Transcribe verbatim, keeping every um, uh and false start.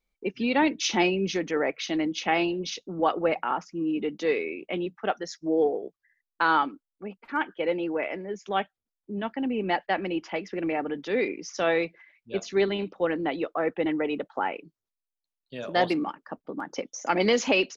if you don't change your direction and change what we're asking you to do, and you put up this wall, um, we can't get anywhere. And there's like not going to be that many takes we're going to be able to do. So yeah. it's really important that you're open and ready to play. Yeah, so that'd awesome. be my couple of my tips. I mean, there's heaps,